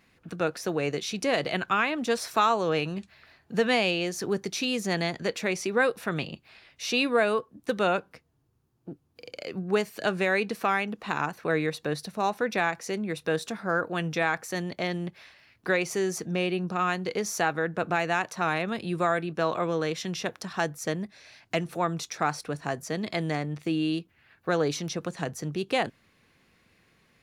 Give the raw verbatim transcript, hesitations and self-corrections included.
the books the way that she did. And I am just following the maze with the cheese in it that Tracy wrote for me. She wrote the book with a very defined path where you're supposed to fall for Jackson. You're supposed to hurt when Jackson and Grace's mating bond is severed. But by that time, you've already built a relationship to Hudson and formed trust with Hudson. And then the relationship with Hudson begins.